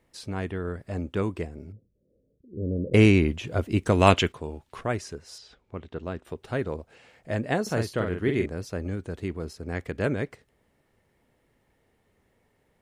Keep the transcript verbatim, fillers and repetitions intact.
Snyder and Dogen, in an age of ecological crisis. What a delightful title. And as I started reading this, I knew that he was an academic.